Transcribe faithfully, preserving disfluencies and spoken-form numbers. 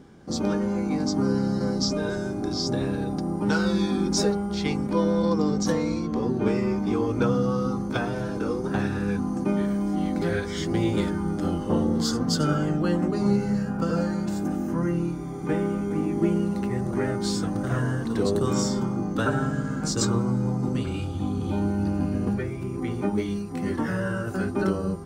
Play as must understand. No touching ball or table with your non-paddle hand. If you catch me in the hole sometime when we're both free, maybe we can grab some paddles, battle me. Maybe we could have a dog.